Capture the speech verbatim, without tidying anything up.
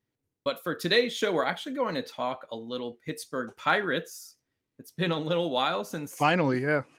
But for today's show, we're actually going to talk a little Pittsburgh Pirates. It's been a little while since finally, yeah,